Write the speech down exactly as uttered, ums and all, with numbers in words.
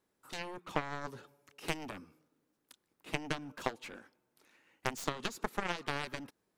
thing called kingdom, kingdom culture. And so just before I dive into